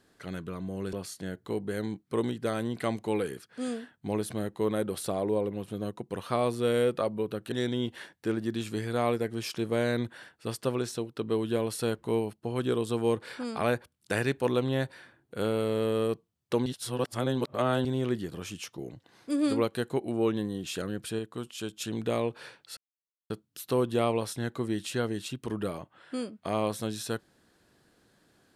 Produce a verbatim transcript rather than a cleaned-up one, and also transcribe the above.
nebyla, mohli vlastně jako během promítání kamkoliv. Mm. Mohli jsme jako ne do sálu, ale mohli jsme tam jako procházet a bylo taky jiný. Ty lidi, když vyhráli, tak vyšli ven, zastavili se u tebe, udělal se jako v pohodě rozhovor, mm. ale tehdy podle mě uh, to mě a jiný lidi trošičku. Mm-hmm. To bylo jako uvolněnější a mě přijde jako čím dál se z toho dělá vlastně jako větší a větší pruda mm. a snaží se